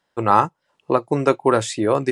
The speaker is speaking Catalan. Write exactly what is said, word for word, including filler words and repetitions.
donar la condecoració